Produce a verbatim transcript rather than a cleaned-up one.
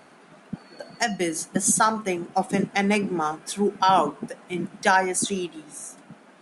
The Abyss is something of an enigma throughout the entire series.